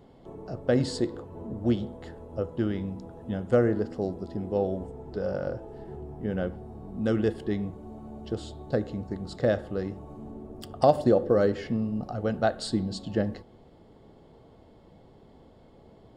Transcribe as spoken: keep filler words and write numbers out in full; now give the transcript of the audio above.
a basic week of doing, you know, very little that involved, uh, you know, no lifting, just taking things carefully. After the operation, I went back to see Mister Jenkins.